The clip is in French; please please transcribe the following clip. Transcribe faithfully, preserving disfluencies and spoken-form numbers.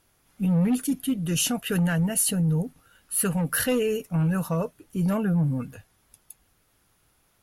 Une multitude de championnats nationaux seront créés en Europe et dans le monde.